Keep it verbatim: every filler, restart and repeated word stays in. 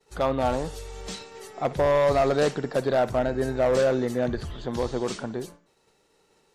ാണ്. അപ്പോൾ വളരെ കിടക്കാത്തൊരു ആപ്പാണ്. ഇതിന് ഡൗൺലോഡ് ചെയ്യാൻ ലിങ്ക് ഞാൻ ഡിസ്ക്രിപ്ഷൻ ബോക്സിൽ കൊടുക്കുന്നുണ്ട്.